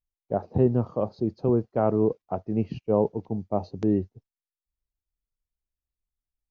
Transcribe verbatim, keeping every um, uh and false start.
Gall hyn achosi tywydd garw a dinistriol o gwmpas y byd.